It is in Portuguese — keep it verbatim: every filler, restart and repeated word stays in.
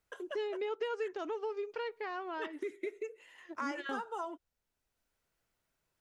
Então, meu Deus, então não vou vir pra cá mais. Aí não. Tá bom.